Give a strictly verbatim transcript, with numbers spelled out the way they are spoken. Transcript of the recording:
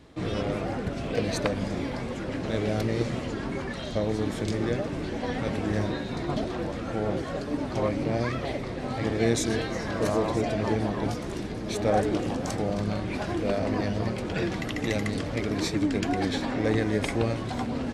all'esterno Mariani, Paolo de Família, Adriano, com Cavalcão, agradeço por volta de estar com a minha mãe e a mim agradecido depois. Leia-lhe a